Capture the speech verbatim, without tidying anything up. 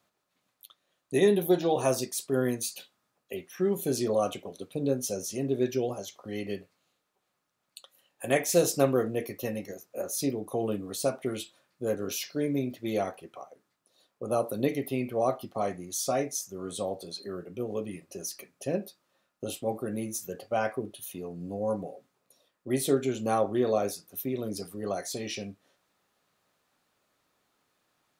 The individual has experienced a true physiological dependence as the individual has created an excess number of nicotinic acetylcholine receptors that are screaming to be occupied. Without the nicotine to occupy these sites, the result is irritability and discontent. The smoker needs the tobacco to feel normal. Researchers now realize that the feelings of relaxation